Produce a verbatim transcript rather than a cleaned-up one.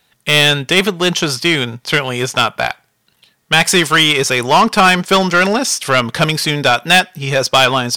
And David Lynch's Dune certainly is not that. Max Avery is a longtime film journalist from coming soon dot net. He has bylines